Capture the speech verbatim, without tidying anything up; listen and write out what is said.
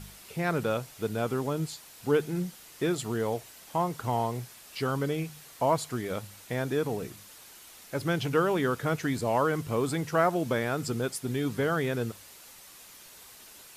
Canada, the Netherlands, Britain, Israel, Hong Kong, Germany, Austria, and Italy. As mentioned earlier, countries are imposing travel bans amidst the new variant in